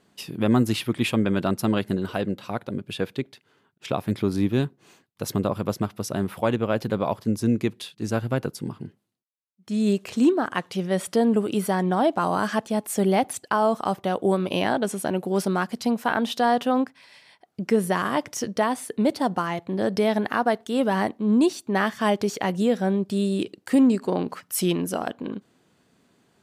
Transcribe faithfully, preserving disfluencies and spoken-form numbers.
Wenn man sich wirklich schon, wenn wir dann zusammenrechnen, einen halben Tag damit beschäftigt, Schlaf inklusive, dass man da auch etwas macht, was einem Freude bereitet, aber auch den Sinn gibt, die Sache weiterzumachen. Die Klimaaktivistin Luisa Neubauer hat ja zuletzt auch auf der O M R, das ist eine große Marketingveranstaltung, gesagt, dass Mitarbeitende, deren Arbeitgeber nicht nachhaltig agieren, die Kündigung ziehen sollten.